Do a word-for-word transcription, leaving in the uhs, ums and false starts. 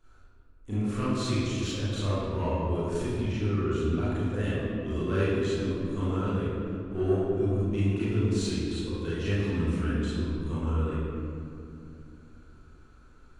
In the front seat just outside the bar were the fifty jurors, and back of them were the ladies who had come early, or who had been given the seats of their gentlemen friends who had come early.